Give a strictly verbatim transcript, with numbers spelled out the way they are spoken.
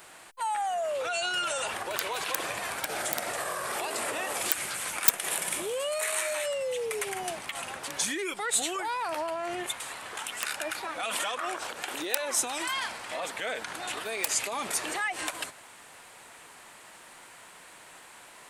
Oh! Watch, watch, watch. Watch it. Gee, first boy. try. First try. That was double? Yeah, son. That was good. The thing is stumped. He's high.